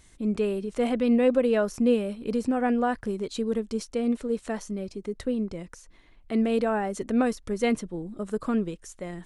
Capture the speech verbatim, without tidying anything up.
Indeed, if there had been nobody else near, it is not unlikely that she would have disdainfully fascinated the 'tween decks, and made eyes at the most presentable of the convicts there.